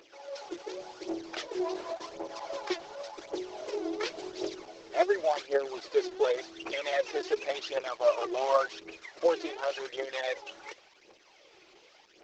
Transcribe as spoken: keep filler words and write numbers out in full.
Everyone here was displaced in anticipation of a, a large fourteen hundred unit